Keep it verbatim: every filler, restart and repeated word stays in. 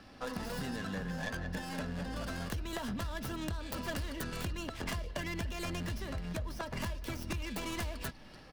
sinirlerine. Kimi lahmacundan utanır, kimi her önüne gelene gıcık. Ya uzak herkes birbirine.